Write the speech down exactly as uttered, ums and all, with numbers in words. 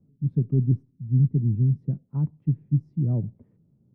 no setor de, de inteligência artificial.